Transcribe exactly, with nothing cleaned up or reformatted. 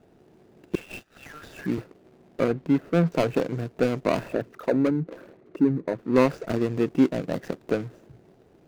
with a different subject matter but have common theme of loss, identity and acceptance.